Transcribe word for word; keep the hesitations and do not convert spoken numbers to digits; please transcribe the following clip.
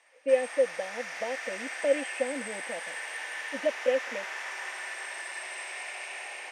سیاستدان واقعی پریشان ہو اٹھا تھا جب پریس نے